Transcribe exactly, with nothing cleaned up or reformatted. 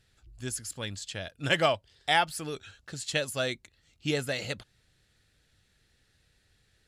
this explains Chet. And I go, absolutely. Because Chet's like, he has that hip.